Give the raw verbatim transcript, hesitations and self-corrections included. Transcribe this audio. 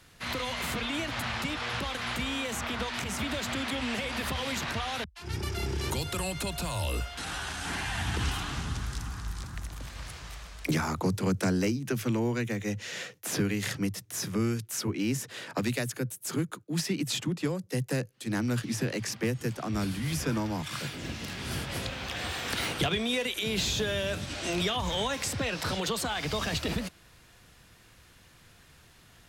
Verliert die Partie, es gibt auch kein Videostudium, nein, der Fall ist klar. Gotteron Total. Ja, Gotteron hat leider verloren gegen Zürich mit zwei zu eins. Aber wir gehen jetzt gerade zurück raus ins Studio. Dort wird nämlich unser Experte die Analyse noch machen. Ja, bei mir ist äh, ja, auch Experte, kann man schon sagen. Doch, hast du